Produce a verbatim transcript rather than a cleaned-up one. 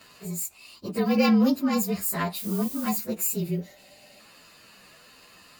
Então ele é muito mais versátil, muito mais flexível.